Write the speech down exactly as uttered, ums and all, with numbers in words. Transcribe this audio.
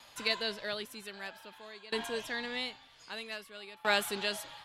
to get those early season reps before we get into the tournament. I think that was really good for us, and just